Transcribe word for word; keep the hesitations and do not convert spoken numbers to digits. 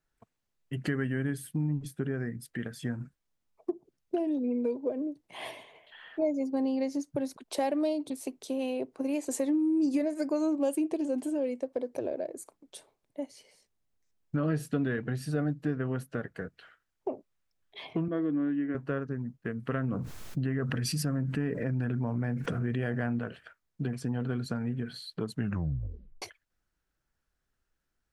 Y qué bello, eres una historia de inspiración. Tan lindo, Juan. Gracias, Juan, y gracias por escucharme. Yo sé que podrías hacer millones de cosas más interesantes ahorita, pero te lo agradezco mucho. Gracias. No es donde precisamente debo estar, Kat. Un mago no llega tarde ni temprano, llega precisamente en el momento, diría Gandalf, del Señor de los Anillos dos mil uno.